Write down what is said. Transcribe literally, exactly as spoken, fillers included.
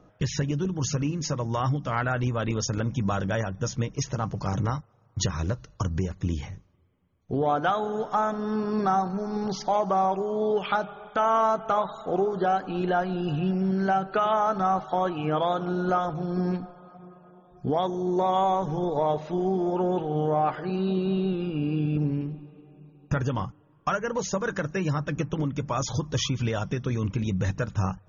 कि सैयदुल मुरसलीन सल्लल्लाहु तआला अलैहि वसल्लम की बारगाह अक़दस में इस तरह पुकारना जहालत और बेअक्ली है। वलौ अन्नहुम सबरू हत्ता तखरुज इलैहिम लकाना खैरन लहुम वल्लाहु गफूरुर रहीम। तर्जुमा, और अगर वो सब्र करते यहाँ तक कि तुम उनके पास खुद तशरीफ ले आते तो ये उनके लिए बेहतर था,